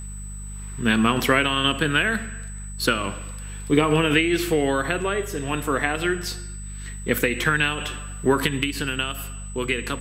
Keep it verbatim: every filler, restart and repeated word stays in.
And that mounts right on up in there. So we got one of these for headlights and one for hazards. If they turn out working decent enough, we'll get a couple